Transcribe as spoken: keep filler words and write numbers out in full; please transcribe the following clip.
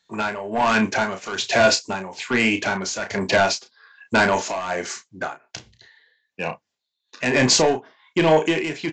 nine oh one, time of first test, nine oh three, time of second test, nine oh five, done. Yeah. And and so, you know, if, if you